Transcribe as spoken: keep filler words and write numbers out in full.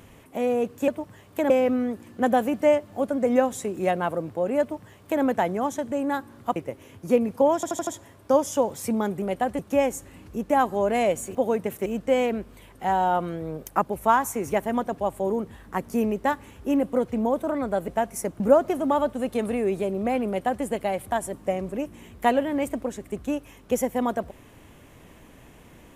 ε, και, του, και να, ε, να τα δείτε όταν τελειώσει η ανάβρωμη πορεία του και να μετανιώσετε ή να απείτε. Γενικώς, τόσο σημαντικές μετατικές είτε αγορές, είτε ε, αποφάσεις για θέματα που αφορούν ακίνητα, είναι προτιμότερο να τα δείτε την πρώτη εβδομάδα του Δεκεμβρίου, οι γεννημένοι μετά τις δεκαεφτά Σεπτέμβρη. Καλό είναι να είστε προσεκτικοί και σε θέματα που